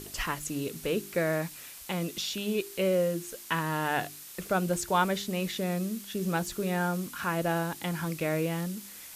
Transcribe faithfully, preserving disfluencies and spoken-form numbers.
Tassie Baker, and she is uh, from the Squamish Nation. She's Musqueam, Haida, and Hungarian,